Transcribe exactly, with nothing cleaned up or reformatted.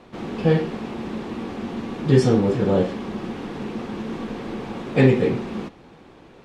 Okay? Do something with your life. Anything.